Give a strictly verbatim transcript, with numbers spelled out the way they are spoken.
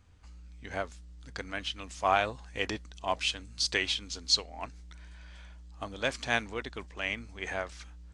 you have the conventional file, edit, option, stations, and so on. On the left hand vertical plane we have